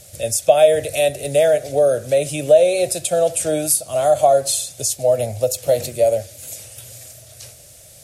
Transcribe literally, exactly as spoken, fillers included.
inspired and inerrant word. May he lay its eternal truths on our hearts this morning. Let's pray together.